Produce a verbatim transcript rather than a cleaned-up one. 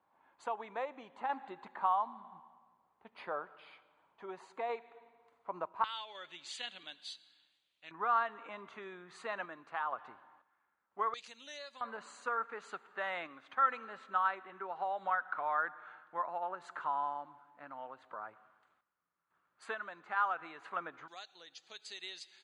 So we may be tempted to come to church to escape from the power of these sentiments and run into sentimentality, where we can live on the surface of things, turning this night into a Hallmark card where all is calm and all is bright. Sentimentality, as Fleming Rutledge puts it, is